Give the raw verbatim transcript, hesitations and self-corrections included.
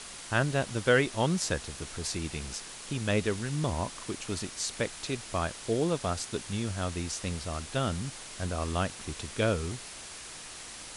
and at the very onset of the proceedings he made a remark which was expected by all of us that knew how these things are done and are likely to go.